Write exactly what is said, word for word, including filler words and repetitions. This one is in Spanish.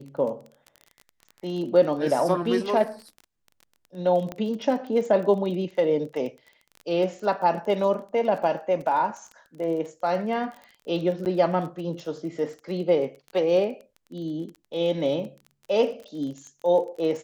rico. Sí, bueno, mira, ¿son un los pincho, aquí, mismos? no, un pincho aquí es algo muy diferente. Es la parte norte, la parte basque de España. Ellos le llaman pinchos y se escribe P I N X O S.